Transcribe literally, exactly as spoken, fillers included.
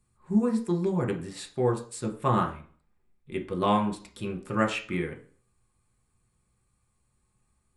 Who is the lord of this forest so fine? It belongs to King Thrushbeard.